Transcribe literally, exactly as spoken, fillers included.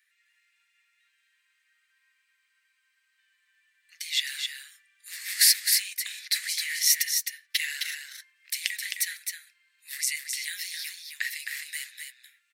Déjà, vous vous sentez enthousiaste, car dès le matin, vous êtes bienveillant avec vous-même.